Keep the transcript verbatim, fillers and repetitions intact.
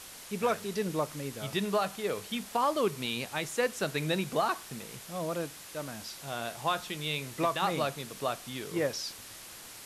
He blocked. He didn't block me though. He didn't block you. He followed me. I said something, then he blocked me. Oh, what a dumbass. Uh, Hua Chunying did not me. block me, but blocked you. Yes.